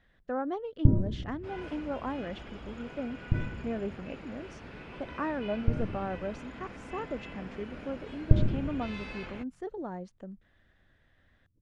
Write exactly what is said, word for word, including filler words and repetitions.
There are many English and many Anglo-Irish people who think, merely from ignorance, that Ireland was a barbarous and half-savage country before the English came among the people and civilized them.